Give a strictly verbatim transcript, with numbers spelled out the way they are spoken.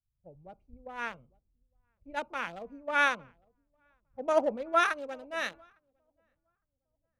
ผมว่าพี่ว่าง พี่รับปากแล้วพี่ว่าง ผมบอกผมไม่ว่างไงวันนั้นน่ะ